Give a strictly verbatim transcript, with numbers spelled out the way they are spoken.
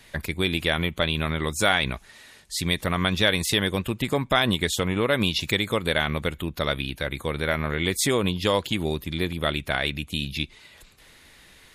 anche quelli che hanno il panino nello zaino. Si mettono a mangiare insieme con tutti i compagni che sono i loro amici, che ricorderanno per tutta la vita. Ricorderanno le lezioni, i giochi, i voti, le rivalità e i litigi.